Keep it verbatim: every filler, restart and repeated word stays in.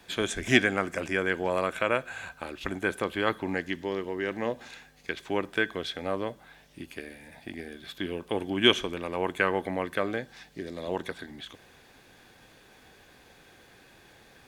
Eso es seguir en la alcaldía de Guadalajara, al frente de esta ciudad, con un equipo de gobierno que es fuerte, cohesionado y que, y que estoy orgulloso de la labor que hago como alcalde y de la labor que hacen mis compañeros.